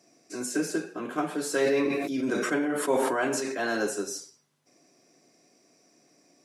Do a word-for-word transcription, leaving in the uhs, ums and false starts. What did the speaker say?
insisted on confiscating even the printer for forensic analysis.